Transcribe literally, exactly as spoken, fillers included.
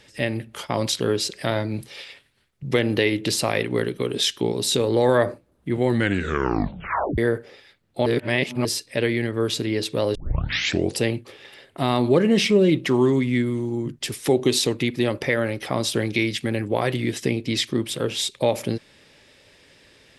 and counselors um, when they decide where to go to school. So Laura, you wore many here on the at our university as well as consulting. Um, what initially drew you to focus so deeply on parent and counselor engagement, and why do you think these groups are often